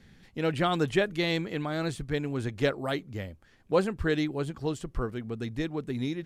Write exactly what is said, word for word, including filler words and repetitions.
You know, John, the Jet game, in my honest opinion, was a get-right game. Wasn't pretty, wasn't close to perfect, but they did what they needed